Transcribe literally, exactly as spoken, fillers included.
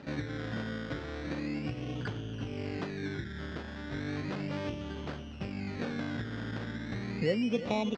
When the